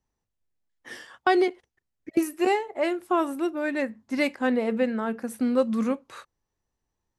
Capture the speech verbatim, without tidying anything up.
Hani bizde en fazla böyle direkt hani ebenin arkasında durup